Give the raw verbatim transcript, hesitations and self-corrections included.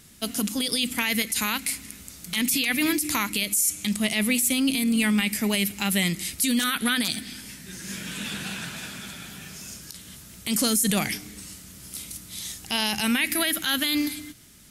a completely private talk. Empty everyone's pockets and put everything in your microwave oven. Do not run it. And close the door. Uh, a microwave oven